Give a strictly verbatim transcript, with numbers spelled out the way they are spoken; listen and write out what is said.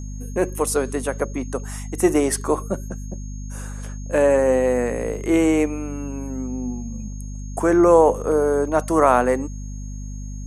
forse avete già capito, è tedesco. eh, e mh, quello eh, naturale